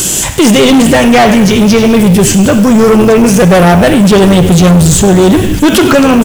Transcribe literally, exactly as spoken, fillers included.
Biz de elimizden geldiğince inceleme videosunda bu yorumlarımızla beraber inceleme yapacağımızı söyleyelim. YouTube kanalımız